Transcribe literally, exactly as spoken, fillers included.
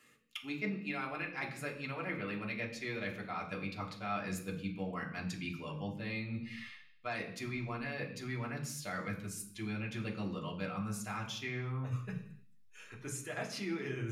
We can, you know, I wanted, I, cause I, you know what I really want to get to that I forgot that we talked about is the people weren't meant to be global thing. But do we want to, do we want to start with this? Do we want to do like a little bit on the statue? The statue is